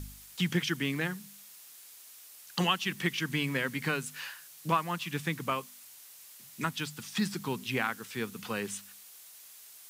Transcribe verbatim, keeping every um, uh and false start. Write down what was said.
Do you picture being there? I want you to picture being there because, well, I want you to think about not just the physical geography of the place,